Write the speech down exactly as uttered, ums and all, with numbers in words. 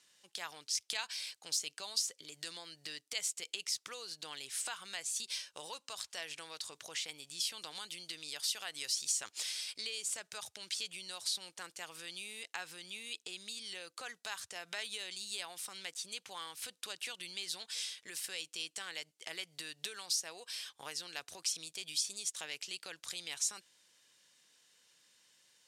quarante cas. Conséquence, les demandes de tests explosent dans les pharmacies. Reportage dans votre prochaine édition dans moins d'une demi-heure sur Radio six. Les sapeurs-pompiers du Nord sont intervenus avenue Émile Colpart à Bailleul hier en fin de matinée pour un feu de toiture d'une maison. Le feu a été éteint à l'aide de deux lances à eau en raison de la proximité du sinistre avec l'école primaire Saint